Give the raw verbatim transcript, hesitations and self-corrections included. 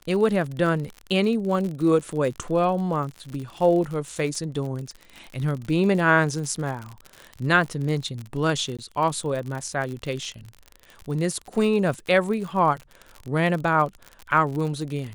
It would have done anyone good for a twelve month to behold her face and doings, and her beaming eyes and smile, not to mention blushes also at my salutation, when this queen of every heart ran about our rooms again.